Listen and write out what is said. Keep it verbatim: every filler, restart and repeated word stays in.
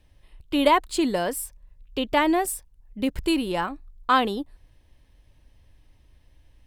टीडॅपची लस tetanus, diphtheria आणि